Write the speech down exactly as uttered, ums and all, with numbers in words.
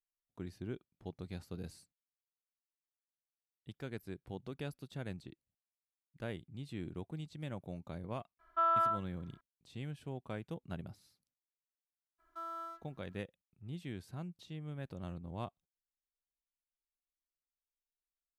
お送りするポッドキャストです。いっかげつポッドキャストチャレンジだいにじゅうろくにちめの今回はいつものようにチーム紹介となります。今回でにじゅうさんチーム目となるのは